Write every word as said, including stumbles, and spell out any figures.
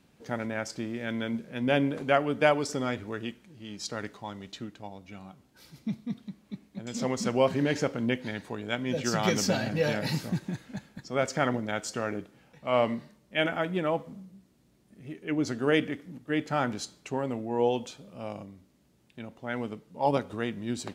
kind of nasty. And then, and then that was that was the night where he he started calling me Too Tall John. And then someone said, "Well, if he makes up a nickname for you, that means that's you're on the sign, band." Yeah. yeah so, so that's kind of when that started. Um, and I, you know, he, it was a great great time just touring the world. Um, you know, playing with the, all that great music.